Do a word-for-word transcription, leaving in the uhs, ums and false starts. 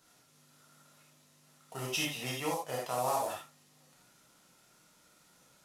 включить видео это лава